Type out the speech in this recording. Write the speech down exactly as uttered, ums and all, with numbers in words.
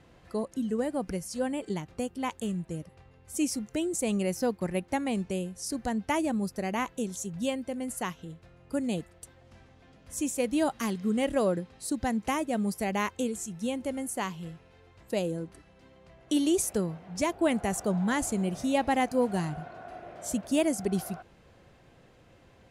y luego presione la tecla Enter. Si su PIN se ingresó correctamente, su pantalla mostrará el siguiente mensaje: Connect. Si se dio algún error, su pantalla mostrará el siguiente mensaje: Failed. Y listo, ya cuentas con más energía para tu hogar. Si quieres verificar